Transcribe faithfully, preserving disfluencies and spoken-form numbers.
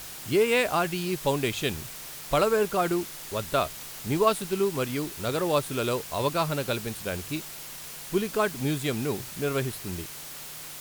AARDE foundation Pazhaverkadu వద్ద నివాసితులు మరియు నగరవాసులలో అవగాహన కల్పించడానికి పులికాట్ మ్యూజియంను నిర్వహిస్తుంది.